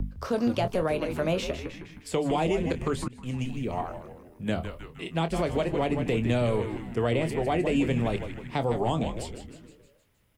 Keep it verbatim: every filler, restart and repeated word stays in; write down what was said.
couldn't get the right information. So why didn't the person in the E R know? Not just like, why, did, why didn't they know the right answer, but why did they even like have a wrong answer?